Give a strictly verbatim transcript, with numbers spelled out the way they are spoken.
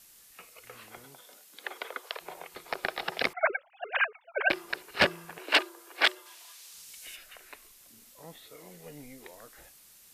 Also, when you are